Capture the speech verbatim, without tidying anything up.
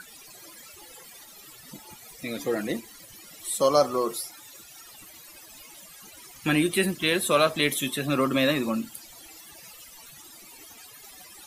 ఇంకా చూడండి solar roads మనం యూజ్ చేసిన ప్లేట్స్ సోలార్ ప్లేట్స్ యూజ్ చేసిన రోడ్డు మీద ఇదిగోండి